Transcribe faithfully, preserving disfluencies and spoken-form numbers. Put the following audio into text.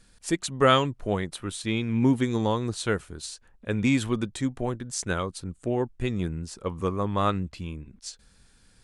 Six brown points were seen moving along the surface, and these were the two pointed snouts and four pinions of the lamantines.